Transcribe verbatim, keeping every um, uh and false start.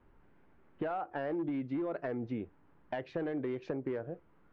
क्या N B जी और M G action and reaction pair है?